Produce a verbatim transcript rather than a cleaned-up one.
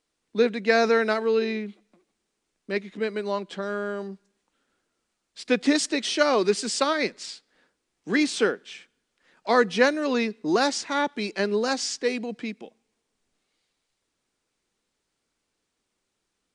live together, not really make a commitment long term. Statistics show, this is science, research, are generally less happy and less stable people.